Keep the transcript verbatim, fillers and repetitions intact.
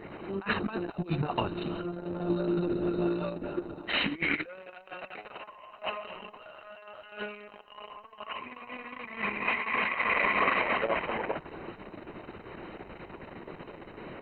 أحمد والمآتي.